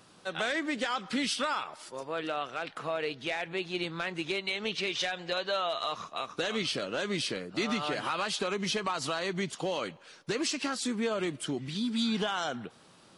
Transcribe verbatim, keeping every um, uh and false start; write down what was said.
ببین میگم پیشرفت. بابا لااقل کارگر بگیریم، من دیگه نمیکشم دادا. آخ آخ نمیشه نمیشه دیدی آه. که همش داره میشه مزرعه بیت کوین، نمیشه کسی بیاریم تو، میمیرن.